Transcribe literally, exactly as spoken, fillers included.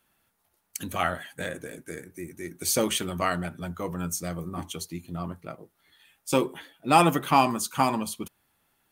envir the, the, the, the, the social, environmental and governance level, not just the economic level. So a lot of economists, economists would